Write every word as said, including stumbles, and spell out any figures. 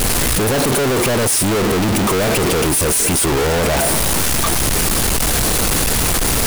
Geratuko deklarazio politikoak etorri zaizkizu gogora.